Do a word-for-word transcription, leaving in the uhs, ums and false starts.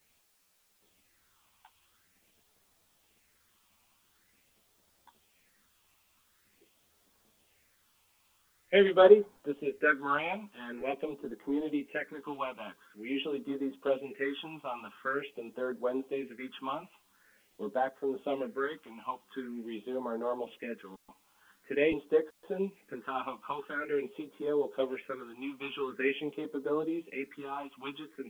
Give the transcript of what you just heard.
Hey everybody, this is Doug Moran, and welcome to the Community Technical WebEx. We usually do these presentations on the first and third Wednesdays of each month. We're back from the summer break and hope to resume our normal schedule. Today, James Dixon, Pentaho co-founder and C T O, will cover some of the new visualization capabilities, A P Is, widgets, and